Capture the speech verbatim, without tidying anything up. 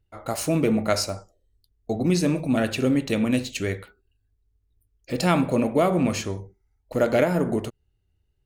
akafumbe mukasa ogumizemu kumara kilomita emwe n'ekicweka. Heta aha mukono gwa bumosho kuragara aha ruguuto